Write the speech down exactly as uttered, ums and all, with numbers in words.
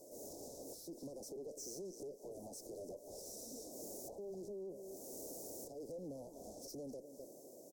し、まだそれが続いておりますけれど、こういう大変ないちねんだった。